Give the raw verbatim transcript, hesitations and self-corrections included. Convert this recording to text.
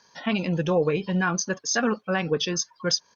hanging in the doorway announced that several languages were